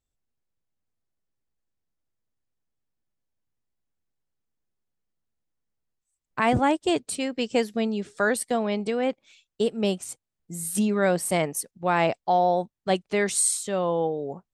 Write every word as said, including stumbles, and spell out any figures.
I like it too because when you first go into it, it makes zero sense why all like they're so